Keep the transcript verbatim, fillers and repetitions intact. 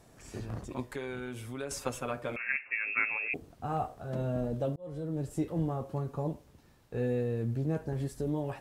C'est gentil. Donc euh, je vous laisse face à la caméra. Ah, euh, d'abord je remercie Umma point com. Euh, بيناتنا justement